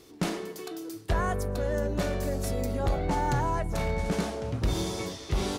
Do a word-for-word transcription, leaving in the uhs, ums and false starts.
That's when I look into your eyes.